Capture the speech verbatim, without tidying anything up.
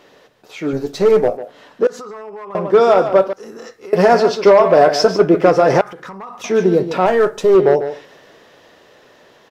through the table. This is all well and good, but it has its drawbacks simply because I have to come up through the entire table